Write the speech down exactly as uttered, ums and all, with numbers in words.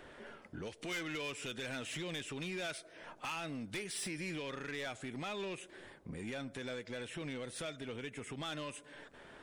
Los pueblos de las Naciones Unidas han decidido reafirmarlos mediante la Declaración Universal de los Derechos Humanos,